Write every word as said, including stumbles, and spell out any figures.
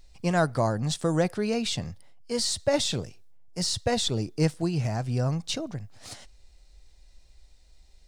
in our gardens for recreation, especially, especially if we have young children.